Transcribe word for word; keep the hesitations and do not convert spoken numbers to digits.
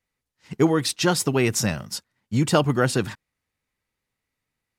It works just the way it sounds. You tell Progressive